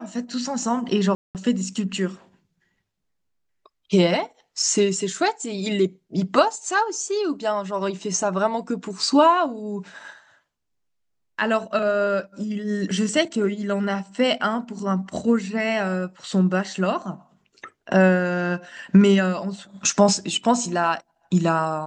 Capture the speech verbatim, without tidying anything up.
en fait, tous ensemble et genre, on fait des sculptures. Ok, c'est c'est chouette. Et il les, il poste ça aussi ou bien genre il fait ça vraiment que pour soi ou Alors, euh, il, je sais qu'il en a fait un pour un projet euh, pour son bachelor. Euh, mais euh, en- je pense, je pense il a, il a